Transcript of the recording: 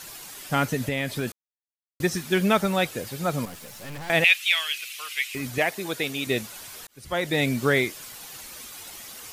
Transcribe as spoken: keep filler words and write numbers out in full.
constant dance for the. This is there's nothing like this. There's nothing like this, and and F T R is the perfect, exactly what they needed, despite being great.